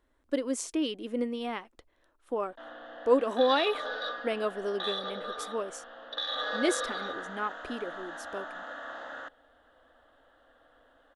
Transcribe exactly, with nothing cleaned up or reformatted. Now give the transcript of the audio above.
but it was stayed even in the act, for "Boat ahoy!" rang over the lagoon in Hook's voice, and this time it was not Peter who had spoken.